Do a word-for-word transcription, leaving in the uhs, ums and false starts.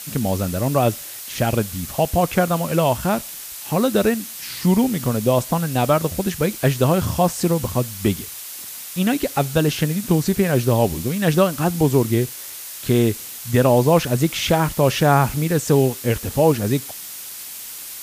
که مازندران را از شر دیوها پاک کردم و الی آخر. حالا داره شروع میکنه داستان نبرد خودش با یک اژدهای خاصی رو بخواد بگه. اینایی که اول شنیدید توصیف این اژدها بود و این اژدها اینقدر بزرگه که درازاش از یک شهر تا شهر میرسه و ارتفاعش از یک